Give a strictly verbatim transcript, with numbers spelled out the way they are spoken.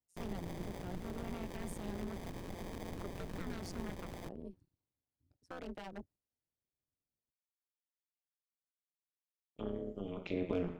Ok, bueno,